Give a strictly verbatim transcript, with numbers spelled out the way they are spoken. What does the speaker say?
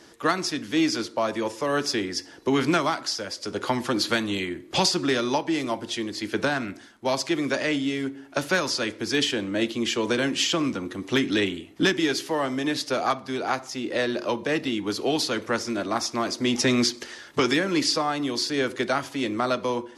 granted visas by the authorities, but with no access to the conference venue. Possibly a lobbying opportunity for them, whilst giving the A U a fail-safe position, making sure they don't shun them completely. Libya's Foreign Minister Abdul Ati El Obedi was also present at last night's meetings, but the only sign you'll see of Gaddafi in Malabo